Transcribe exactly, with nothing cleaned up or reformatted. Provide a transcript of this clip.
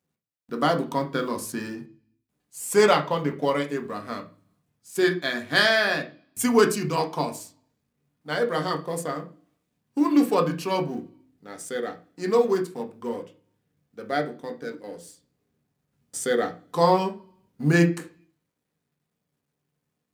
The Bible can't tell us, say, Sarah can't dey quarrel Abraham. Say, eh, see what you don't cause. Now Abraham cause her. Who look for the trouble? Now Sarah. You know, wait for God. The Bible can't tell us. Sarah, come make